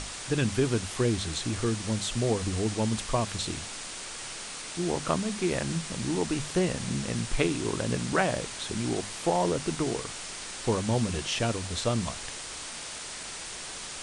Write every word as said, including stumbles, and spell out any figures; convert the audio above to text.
Then in vivid phrases he heard once more the old woman's prophecy. "You will come again, and you will be thin and pale and in rags, and you will fall at the door." For a moment it shadowed the sunlight.